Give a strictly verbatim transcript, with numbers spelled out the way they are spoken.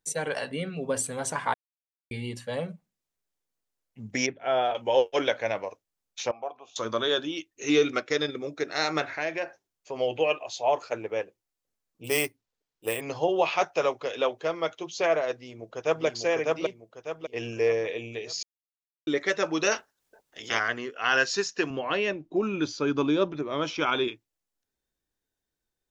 السعر القديم وبس مسح على الجديد، فاهم؟ بيبقى بقول لك انا برضه عشان برضه الصيدليه دي هي المكان اللي ممكن امن حاجه في موضوع الاسعار. خلي بالك ليه؟ لان هو حتى لو ك... لو كان مكتوب سعر قديم وكتب لك سعر جديد وكتب لك ال... ال... اللي كتبه ده يعني على سيستم معين كل الصيدليات بتبقى ماشيه عليه.